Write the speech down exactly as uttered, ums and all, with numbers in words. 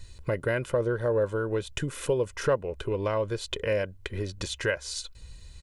My grandfather, however, was too full of trouble to allow this to add to his distress.